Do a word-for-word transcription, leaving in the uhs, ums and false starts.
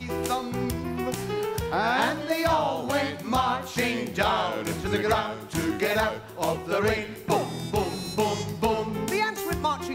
And they all went marching down into the ground to get out of the rain. Boom, boom, boom, boom. The ants went marching